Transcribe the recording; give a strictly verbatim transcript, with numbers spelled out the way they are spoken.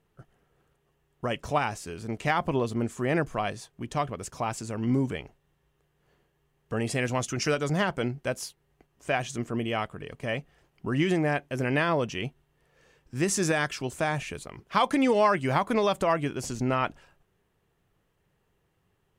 right? Classes. And capitalism and free enterprise, we talked about this, classes are moving. Bernie Sanders wants to ensure that doesn't happen. That's fascism for mediocrity, okay? We're using that as an analogy. This is actual fascism. How can you argue, how can the left argue that this is not